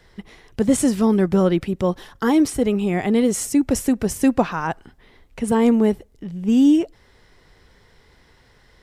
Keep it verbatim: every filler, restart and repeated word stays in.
But this is vulnerability, people. I am sitting here and it is super, super, super hot because I am with the